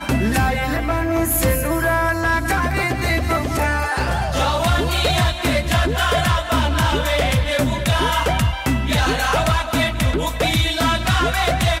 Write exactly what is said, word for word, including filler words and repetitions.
लाइल बनी से नूरा लगावे देबुका जवानिया के जतारा बनावे देबुका यारावा के डुबकी लगावे